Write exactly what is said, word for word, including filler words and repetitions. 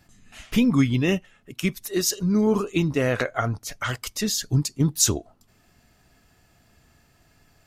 Pinguine gibt es nur in der Antarktis und im Zoo.